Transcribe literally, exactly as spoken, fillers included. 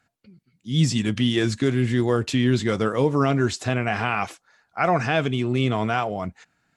easy to be as good as you were two years ago. Their over-under is ten and a half. I don't have any lean on that one.